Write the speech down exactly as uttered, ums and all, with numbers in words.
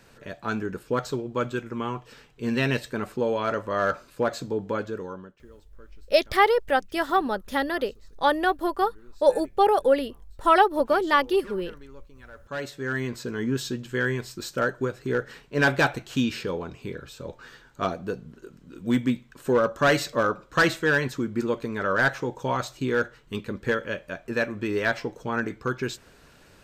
uh, under the flexible budgeted amount, and then it's going to flow out of our flexible budget or materials purchase. एठारे प्रत्यह मध्याह्नरे अन्नभोग ओ उपर ओळी फलभोग लागि हुए. Our price variance and our usage variance to start with here, and I've got the key showing here. So uh, the, we be for our price our price variance, we'd be looking at our actual cost here and compare. Uh, uh, that would be the actual quantity purchased.